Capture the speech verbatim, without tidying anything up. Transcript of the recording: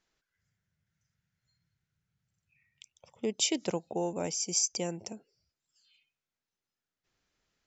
включи другого ассистента